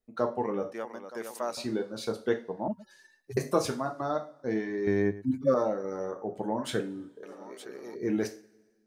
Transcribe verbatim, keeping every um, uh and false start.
un campo relativamente fácil en ese aspecto, ¿no? Esta semana, eh, o por lo menos el, el, el